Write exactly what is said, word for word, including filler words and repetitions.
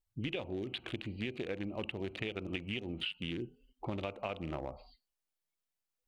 Wiederholt kritisierte er den autoritären Regierungsstil Konrad Adenauers.